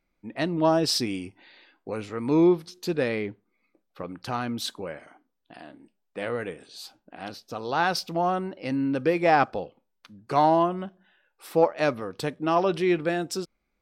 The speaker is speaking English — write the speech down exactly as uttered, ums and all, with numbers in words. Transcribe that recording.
N Y C was removed today from Times Square. And there it is. That's the last one in the Big Apple. Gone forever. Technology advances.